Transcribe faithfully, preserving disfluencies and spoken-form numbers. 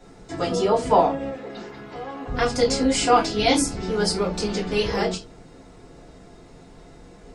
twenty oh four. After two short years, he was roped in to play Hajj